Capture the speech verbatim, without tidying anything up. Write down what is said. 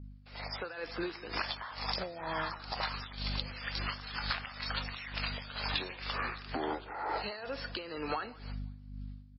so that it's loosened. Yeah. Tear the skin in one.